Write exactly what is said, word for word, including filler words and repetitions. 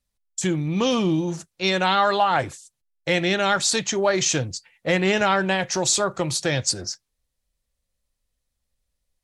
to move in our life and in our situations and in our natural circumstances.